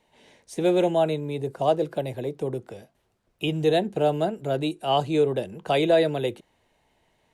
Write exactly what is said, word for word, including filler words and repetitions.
சிவபெருமானின் மீது காதல் கணைகளை தொடுக்க இந்திரன், பிரமன், ரதி ஆகியோருடன் கைலாய மலைக்கு